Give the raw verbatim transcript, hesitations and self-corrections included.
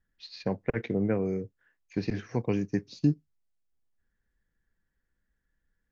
C'est un plat que ma mère euh, faisait souvent quand j'étais petit.